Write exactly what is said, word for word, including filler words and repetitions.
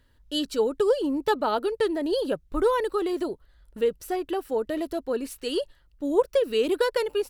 ఈ చోటు ఇంత బాగుంటుందని ఎప్పుడూ అనుకోలేదు. వెబ్సైట్లో ఫోటోలతో పోలిస్తే పూర్తి వేరుగా కనిపిస్తోంది!